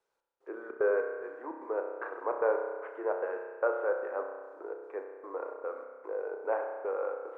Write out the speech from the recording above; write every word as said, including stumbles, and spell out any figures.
اليوم آخر مرة حكينا على الدراسة اللي كان نهج